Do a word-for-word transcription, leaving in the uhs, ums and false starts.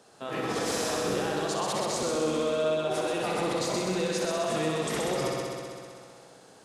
Ja, het was aftasten. Uh, Vereniging voor het Team, de eerste helft, heel goed vol.